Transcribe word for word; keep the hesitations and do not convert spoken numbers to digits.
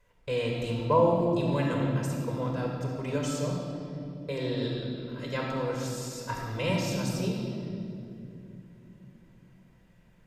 eh, Timbo, y bueno, así como dato curioso, el, allá pues hace un mes o así,